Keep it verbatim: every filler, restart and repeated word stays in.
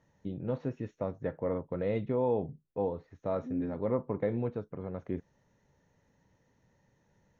Y no sé si estás de acuerdo con ello o, o si estás en Mm, desacuerdo, porque hay muchas personas que